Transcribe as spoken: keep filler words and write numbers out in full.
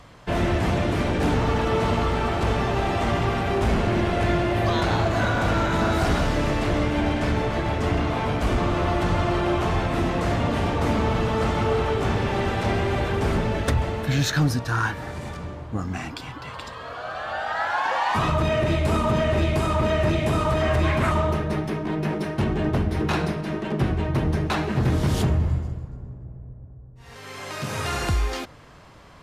There just comes a time where a man can't take it.